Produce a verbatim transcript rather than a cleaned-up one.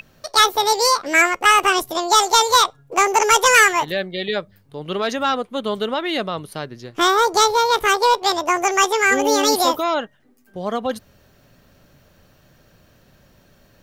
Gel seni bir Mahmutlarla tanıştırayım. Gel gel gel. Dondurmacı Mahmut. Geliyorum geliyorum. Dondurmacı Mahmut mu? Dondurma mı yiyor Mahmut sadece? He he gel gel gel takip et beni. Dondurmacı Mahmut'un yanına gidiyoruz. Sakar. Bu arabacı